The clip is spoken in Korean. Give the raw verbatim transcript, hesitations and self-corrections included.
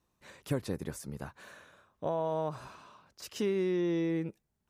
결제해드렸습니다. 어, 치킨